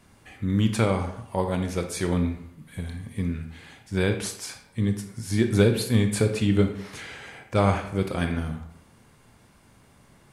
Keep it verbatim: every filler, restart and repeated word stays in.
Mieterorganisation in Selbstinitiative. Da wird eine